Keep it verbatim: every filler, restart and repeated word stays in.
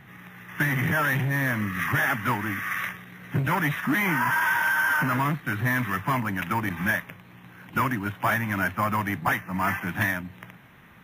Big hairy hand grabbed Dodie, and Dodie screamed, and the monster's hands were fumbling at Dodie's neck. Dodie was fighting, and I saw Dodie bite the monster's hand.